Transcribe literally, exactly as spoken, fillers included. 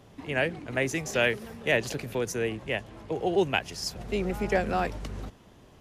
you know, amazing. So, yeah, just looking forward to the, yeah, all, all the matches. Even if you don't like